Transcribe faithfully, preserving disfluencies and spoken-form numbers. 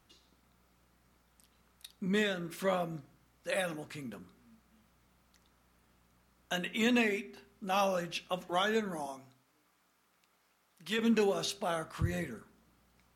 men from the animal kingdom. An innate knowledge of right and wrong given to us by our Creator.